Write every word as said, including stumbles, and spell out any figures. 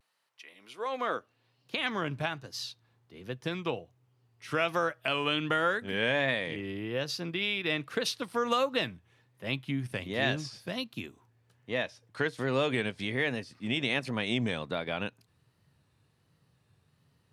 James Romer, Cameron Pampas, David Tyndall, Trevor Ellenberg. Yay. Yes, indeed. And Christopher Logan. Thank you, thank yes. you, thank you. Yes, Christopher Logan, if you're hearing this, you need to answer my email, doggone it.